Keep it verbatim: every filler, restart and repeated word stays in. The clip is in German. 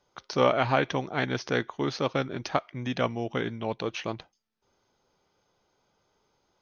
zur Erhaltung eines der größeren intakten Niedermoore in Norddeutschland.